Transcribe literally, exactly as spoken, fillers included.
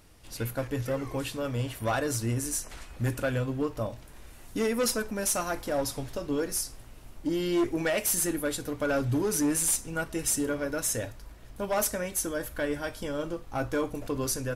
Você vai ficar apertando continuamente, várias vezes, metralhando o botão. E aí você vai começar a hackear os computadores. E o Maxis ele vai te atrapalhar duas vezes e na terceira vai dar certo. Então basicamente você vai ficar aí hackeando até o computador acender